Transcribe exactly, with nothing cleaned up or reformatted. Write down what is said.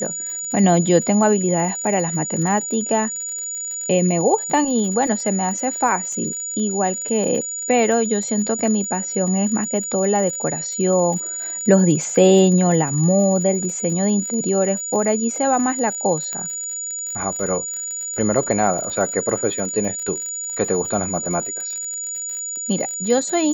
Bueno, yo tengo habilidades para las matemáticas, eh, me gustan y bueno, se me hace fácil, igual que, pero yo siento que mi pasión es más que todo la decoración, los diseños, la moda, el diseño de interiores, por allí se va más la cosa. Ajá, pero primero que nada, o sea, ¿qué profesión tienes tú que te gustan las matemáticas? Mira, yo soy